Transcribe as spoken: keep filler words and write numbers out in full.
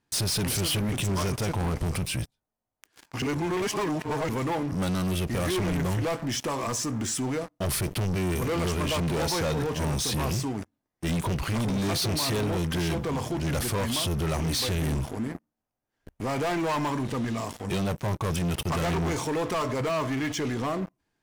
C'est celui qui nous attaque, on répond tout de suite. Maintenant, nos opérations au Liban, on fait tomber le régime de Assad en Syrie, et y compris l'essentiel de, de la force de l'armée syrienne. Et on n'a pas encore dit notre dernier mot.